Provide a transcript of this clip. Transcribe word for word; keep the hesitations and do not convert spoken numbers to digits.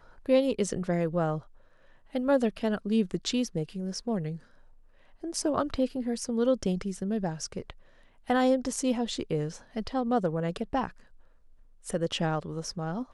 Granny isn't very well, and Mother cannot leave the cheese-making this morning, and so I'm taking her some little dainties in my basket, and I am to see how she is and tell Mother when I get back," said the child with a smile.